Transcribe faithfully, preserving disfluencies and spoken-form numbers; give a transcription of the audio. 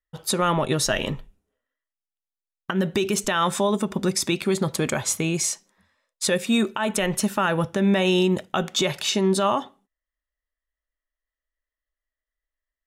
around what you're saying. And the biggest downfall of a public speaker is not to address these. So if you identify what the main objections are,